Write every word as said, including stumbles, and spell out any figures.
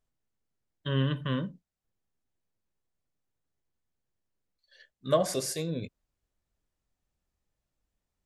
Uhum. Nossa, sim.